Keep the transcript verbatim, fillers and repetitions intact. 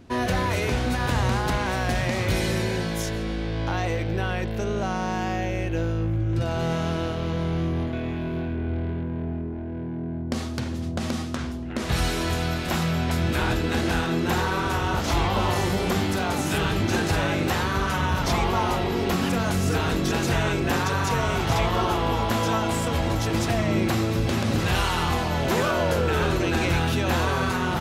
I ignite, I ignite the light of